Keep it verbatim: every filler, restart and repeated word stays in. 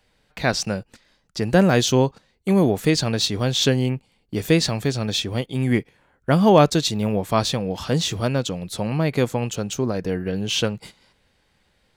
podcast 呢？简单来说，因为我非常的喜欢声音，也非常非常的喜欢音乐。然后啊，这几年我发现我很喜欢那种从麦克风传出来的人声。